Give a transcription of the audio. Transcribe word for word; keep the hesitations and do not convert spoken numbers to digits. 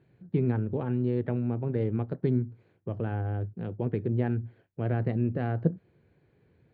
chuyên ngành của anh như trong vấn đề marketing hoặc là uh, quản trị kinh doanh. Ngoài ra thì anh uh, thích